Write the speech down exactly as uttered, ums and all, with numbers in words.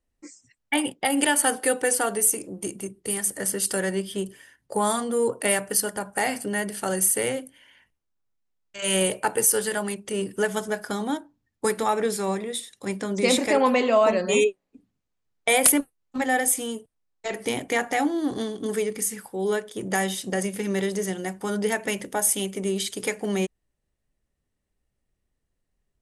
É, é engraçado porque o pessoal disse, de- de- tem essa essa história de que quando é, a pessoa está perto, né, de falecer, é, a pessoa geralmente levanta da cama, ou então abre os olhos, ou então diz, Sempre tem quero uma melhora, né? comer. É sempre melhor assim. Tem, tem até um, um, um vídeo que circula aqui das, das enfermeiras dizendo, né? Quando de repente o paciente diz que quer comer,